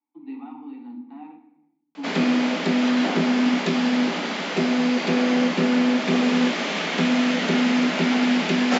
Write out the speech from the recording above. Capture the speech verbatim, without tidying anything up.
Debajo del altar.